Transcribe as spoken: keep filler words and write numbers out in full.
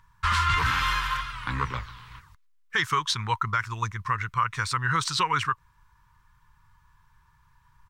And good luck. Hey folks, and welcome back to the Lincoln Project Podcast. I'm your host, as always, Rick.